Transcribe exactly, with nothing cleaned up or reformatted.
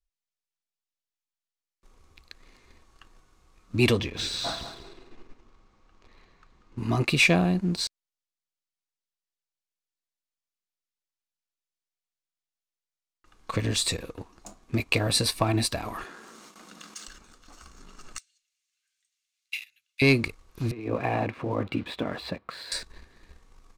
Beetlejuice. Monkey Shines. Critters two. Mick Garris's finest hour. Big video ad for Deep Star six.